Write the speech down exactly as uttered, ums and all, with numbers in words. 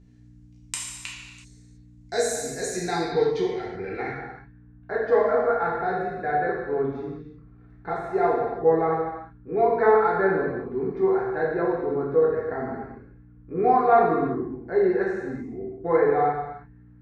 Esi esina ŋkɔ tso agble la, etsɔ eƒe atadi da ɖe kplɔ dzi. Kasia wòkpɔ la, ŋɔ gã aɖe nɔ dodom tso atadiawo dometɔ ɖeka me. Ŋɔ la lolo eye esi wòkpɔe la,